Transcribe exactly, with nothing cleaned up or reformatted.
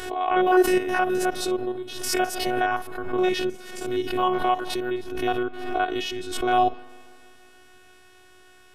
Well, I wanted to have this episode where we discuss Canada-Africa relations, some of the economic opportunities and the other uh, issues as well.